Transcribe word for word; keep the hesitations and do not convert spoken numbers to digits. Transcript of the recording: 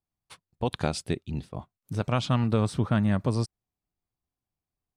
Podcasty Info. Zapraszam do słuchania pozostałych